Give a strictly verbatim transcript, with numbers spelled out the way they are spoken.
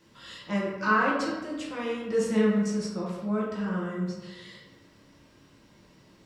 And I took the train to San Francisco four times.